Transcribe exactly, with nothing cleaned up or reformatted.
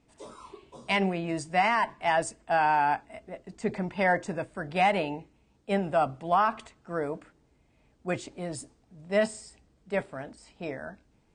And we use that as uh, to compare to the forgetting in the blocked group, which is this difference here.